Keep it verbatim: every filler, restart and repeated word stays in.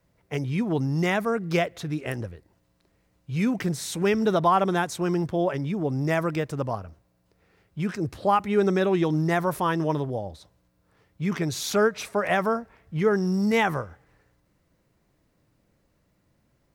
and you will never get to the end of it. You can swim to the bottom of that swimming pool, and you will never get to the bottom. You can plop you in the middle, you'll never find one of the walls. You can search forever, you're never